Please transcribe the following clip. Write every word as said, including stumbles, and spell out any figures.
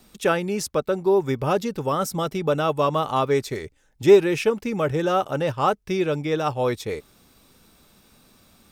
Chinese પતંગો વિભાજિત વાંસમાંથી બનાવવામાં આવે છે જે રેશમથી મઢેલા અને હાથથી રંગેલા હોય છે.